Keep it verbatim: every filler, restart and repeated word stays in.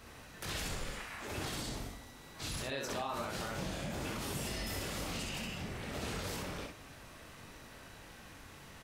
It is gone, my friend.